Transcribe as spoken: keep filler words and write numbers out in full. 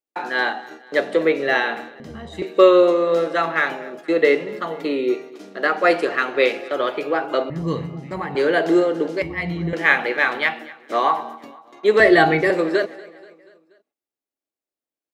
là nhập cho mình là shipper giao hàng chưa đến, xong thì đã quay chở hàng về. Sau đó thì các bạn bấm gửi. Các bạn nhớ là đưa đúng cái i đê đơn hàng đấy vào nhé. Đó, như vậy là mình đã hướng dẫn